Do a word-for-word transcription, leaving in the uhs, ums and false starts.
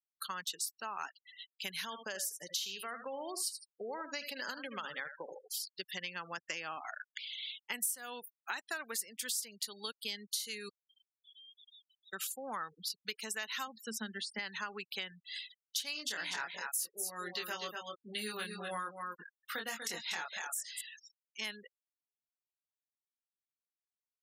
conscious thought can help us achieve our goals, or they can undermine our goals, depending on what they are. And so I thought it was interesting to look into your forms, because that helps us understand how we can change our habits or develop new and more productive habits. And